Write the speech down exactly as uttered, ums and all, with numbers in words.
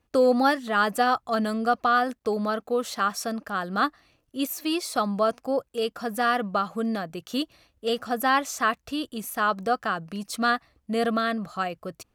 तोमर राजा अनङ्गपाल तोमरको शासनकालमा इस्वी संवतको एक हजार बाहुन्नदेखि एक हजार साट्ठी इसाब्दका बिचमा निर्माण भएको थियो।